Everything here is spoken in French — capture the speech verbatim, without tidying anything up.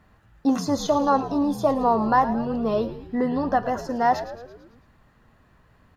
Il se surnomme initialement Mad Mooney, le nom d'un personnage